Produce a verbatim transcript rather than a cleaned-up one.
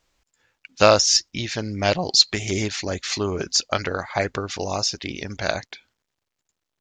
Thus, even metals behave like fluids under hypervelocity impact.